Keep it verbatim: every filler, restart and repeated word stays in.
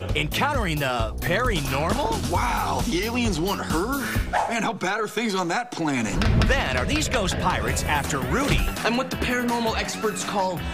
Encountering the paranormal? Wow, the aliens want her? Man, how bad are things on that planet? Then, are these ghost pirates after Rudy? I'm what the paranormal experts call